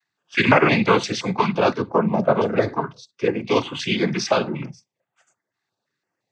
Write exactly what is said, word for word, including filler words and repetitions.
Firmaron entonces un contrato con Matador Records, que editó sus siguientes álbumes.